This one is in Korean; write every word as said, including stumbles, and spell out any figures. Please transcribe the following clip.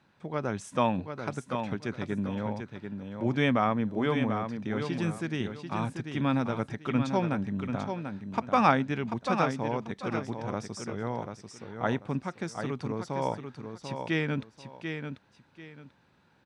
초과 달성, 카드값 결제되겠네요. 모두의 마음이 모여 모여 드디어 시즌 쓰리. 아 듣기만 하다가 댓글은 처음 남깁니다. 팟빵 아이디를 못 찾아서 댓글을 못 달았었어요. 아이폰 팟캐스트로 들어서 집계에는 집계에는 집계에는